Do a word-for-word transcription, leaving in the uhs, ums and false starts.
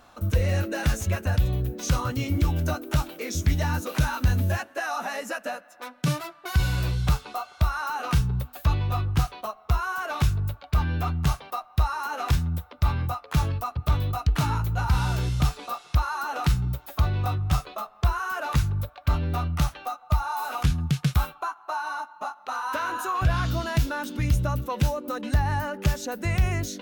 A térdeleszkedett, Sanyi nyugtatta és vigyázott rá, mentette a helyzetet. Táncorákon egymást bíztatva volt nagy lelkesedés.